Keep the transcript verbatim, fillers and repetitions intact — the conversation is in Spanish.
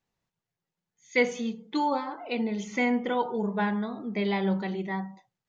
Se sitúa en el centro urbano de la localidad.